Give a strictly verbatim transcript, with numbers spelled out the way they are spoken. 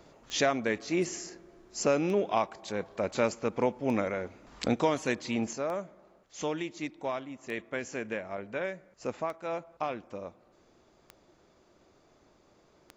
și am decis să nu accept această propunere. În consecință, solicit coaliției P S D ALDE să facă altă